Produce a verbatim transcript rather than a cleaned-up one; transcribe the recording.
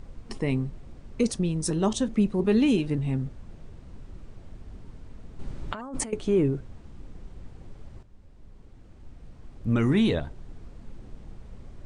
thing. It means a lot of people believe in him. I'll take you. Maria.